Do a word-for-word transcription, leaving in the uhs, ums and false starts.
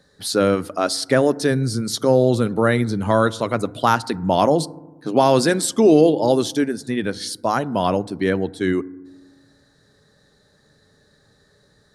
of uh, skeletons and skulls and brains and hearts, all kinds of plastic models. Because while I was in school, all the students needed a spine model to be able to